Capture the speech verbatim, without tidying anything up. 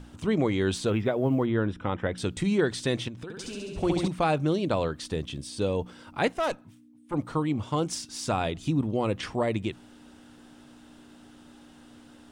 three more years, so he's got one more year in his contract. So two-year extension, thirteen point two five million dollars extension. So I thought from Kareem Hunt's side, he would want to try to get